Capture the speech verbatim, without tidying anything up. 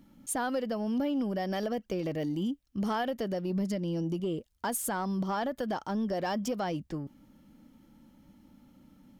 ಸಾವಿರದ ಒಂಬೈನೂರ ನಲವತ್ತೇಳರಲ್ಲಿ ಭಾರತದ ವಿಭಜನೆಯೊಂದಿಗೆ ಅಸ್ಸಾಂ ಭಾರತದ ಅಂಗ ರಾಜ್ಯವಾಯಿತು.